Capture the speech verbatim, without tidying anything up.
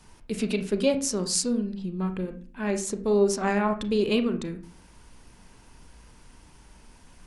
"If you can forget so soon," he muttered, "I suppose I ought to be able to."